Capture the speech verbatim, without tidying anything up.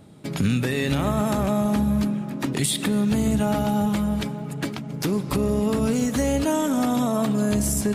बिना इश्क मेरा तू कोई दे नाम इस